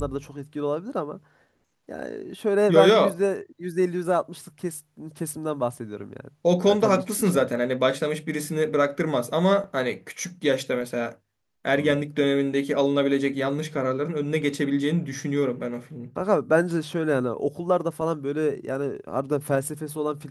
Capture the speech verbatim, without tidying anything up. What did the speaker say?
da çok etkili olabilir ama yani şöyle Yo ben yo. yüzde yüzde elli yüzde altmışlık kes, kesimden bahsediyorum yani. O Ya konuda tabii haklısın zaten. Hani başlamış birisini bıraktırmaz. Ama hani küçük yaşta mesela ergenlik dönemindeki alınabilecek yanlış kararların önüne geçebileceğini düşünüyorum ben o filmin. bak abi bence şöyle yani okullarda falan böyle yani harbiden felsefesi olan